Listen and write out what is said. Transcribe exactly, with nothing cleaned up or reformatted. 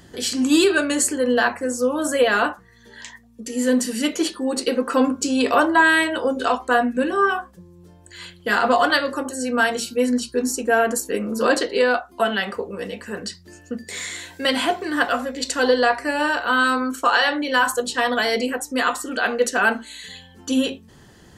Ich liebe Michelin-Lacke so sehr. Die sind wirklich gut. Ihr bekommt die online und auch beim Müller. Ja, aber online bekommt ihr sie, meine ich, wesentlich günstiger. Deswegen solltet ihr online gucken, wenn ihr könnt. Manhattan hat auch wirklich tolle Lacke. Ähm, vor allem die Last and Shine Reihe, die hat es mir absolut angetan. Die